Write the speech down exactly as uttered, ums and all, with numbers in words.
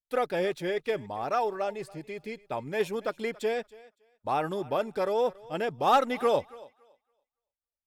મિત્ર કહે છે કે મારા ઓરડાની સ્થિતિથી તમને શું તકલીફ છે? બારણું બંધ કરો અને બહાર નીકળો.